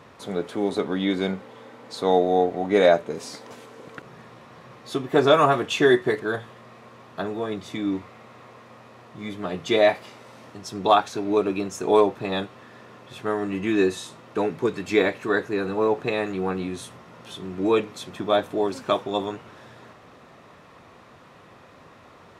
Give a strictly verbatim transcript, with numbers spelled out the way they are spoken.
some of the tools that we're using. So we'll, we'll get at this. So because I don't have a cherry picker, I'm going to use my jack and some blocks of wood against the oil pan. Just remember, when you do this, don't put the jack directly on the oil pan. You want to use some wood, some two by fours, a couple of them.